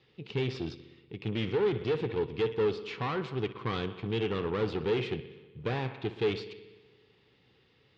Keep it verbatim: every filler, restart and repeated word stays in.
In cases, it can be very difficult to get those charged with a crime committed on a reservation back to face